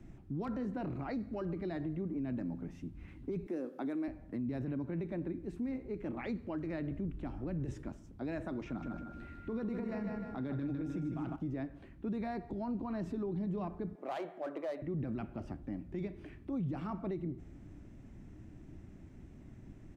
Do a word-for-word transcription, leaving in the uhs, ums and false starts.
What is the right political attitude in a democracy? एक अगर मैं इंडिया से डेमोक्रेटिक कंट्री, इसमें एक राइट पॉलिटिकल एटीट्यूड क्या होगा, डिस्कस, अगर ऐसा क्वेश्चन आता है तो अगर देखा जाए, अगर डेमोक्रेसी की बात की जाए तो देखा जाए कौन कौन ऐसे लोग हैं जो आपके राइट पॉलिटिकल एटीट्यूड डेवलप कर सकते हैं, ठीक है। तो यहाँ पर एक